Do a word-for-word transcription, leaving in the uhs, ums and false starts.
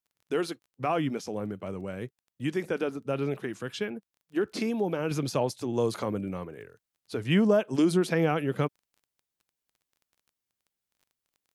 there's a value misalignment, by the way. You think that doesn't, that doesn't create friction? Your team will manage themselves to the lowest common denominator. So if you let losers hang out in your company,